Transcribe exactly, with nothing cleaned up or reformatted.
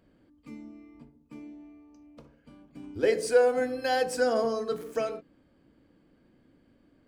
Late summer nights on the front